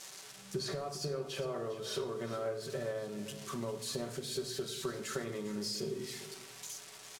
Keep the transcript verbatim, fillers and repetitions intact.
The Scottsdale Charros organize and promote San Francisco spring training in the city.